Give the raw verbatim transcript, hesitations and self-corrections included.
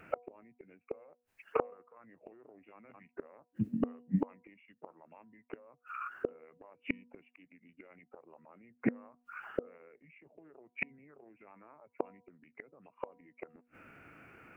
توانیت ئێستا کانی خۆی ڕۆژانە بیکە بانکێشی پەرلەمان بیکە باسی تەشکیلی لیجانی پەرلەمانی بکە ئیشی خۆی ڕۆتینی ڕۆژانە ئەتوانیتم بیکە دەمە خاڵیەکەم